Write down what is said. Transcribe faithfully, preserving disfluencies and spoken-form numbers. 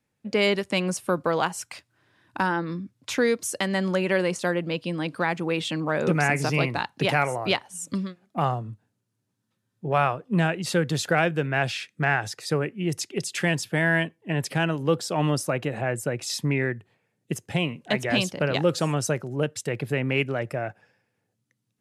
did things for burlesque um, troops, and then later they started making like graduation robes the magazine, and stuff like that. The yes. catalog. Yes. Mm-hmm. Um, wow. Now, so describe the mesh mask. So it, it's it's transparent, and it's kind of looks almost like it has like smeared. It's paint, I it's guess, painted, but it yes. looks almost like lipstick. If they made like a